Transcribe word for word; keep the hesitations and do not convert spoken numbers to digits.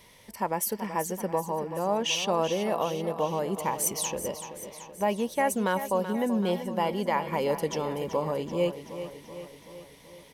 توسط حضرت بهاءالله شارع آیین بهایی تأسیس شده و یکی از مفاهیم محوری در حیات جامعه بهاییه